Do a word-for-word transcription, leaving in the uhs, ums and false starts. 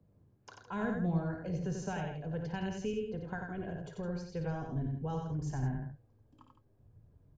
Ardmore is the site of a Tennessee Department of Tourist Development Welcome Center.